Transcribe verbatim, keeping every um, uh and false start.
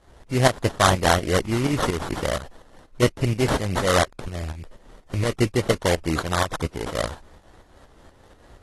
You have to find out that you're easier to there, that conditions are at command, and that the difficulties and obstacles are.